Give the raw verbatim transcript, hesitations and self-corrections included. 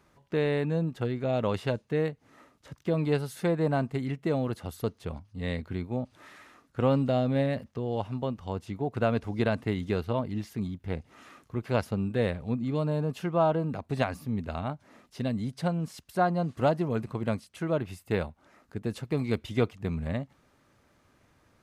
때는 저희가 러시아 때 첫 경기에서 스웨덴한테 일 대 영으로 졌었죠. 예, 그리고 그런 다음에 또 한 번 더 지고 그 다음에 독일한테 이겨서 일 승 이 패 그렇게 갔었는데 이번에는 출발은 나쁘지 않습니다. 지난 이천십사 년 브라질 월드컵이랑 출발이 비슷해요. 그때 첫 경기가 비겼기 때문에.